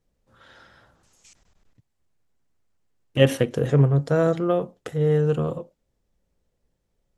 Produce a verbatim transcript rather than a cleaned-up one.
Perfecto, déjame anotarlo. Pedro